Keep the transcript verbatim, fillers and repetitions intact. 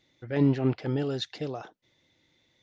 Revenge on Camilla's killer.